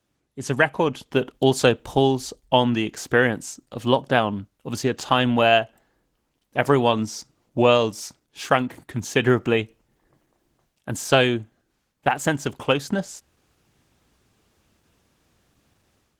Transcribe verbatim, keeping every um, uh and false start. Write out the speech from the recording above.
It's a record that also pulls on the experience of lockdown. Obviously, a time where everyone's worlds shrunk considerably. And so that sense of closeness